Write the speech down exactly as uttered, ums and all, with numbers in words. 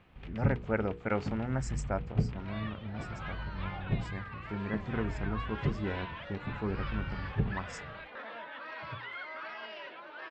No recuerdo, pero son unas estatuas, son un- unas estatuas, no, no sé. Tendría que revisar las fotos y ya, ya te podría comentar un poco más.